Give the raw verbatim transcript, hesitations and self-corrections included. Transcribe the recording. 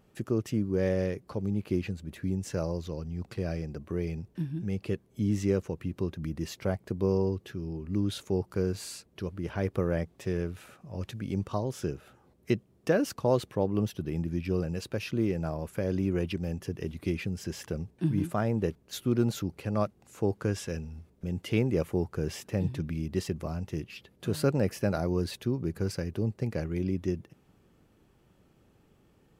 difficulty where communications between cells or nuclei in the brain mm-hmm. make it easier for people to be distractible, to lose focus, to be hyperactive, or to be impulsive. It does cause problems to the individual, and especially in our fairly regimented education system, mm-hmm. we find that students who cannot focus and maintain their focus tend mm-hmm. to be disadvantaged. To a certain extent, I was too, because I don't think I really did